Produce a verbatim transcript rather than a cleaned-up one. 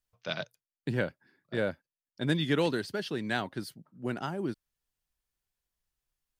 that. Yeah, yeah. And then you get older, especially now, because when I was